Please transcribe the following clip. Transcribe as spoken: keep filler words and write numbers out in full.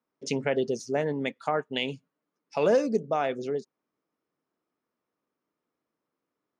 credit is Lennon-McCartney. Hello, Goodbye was written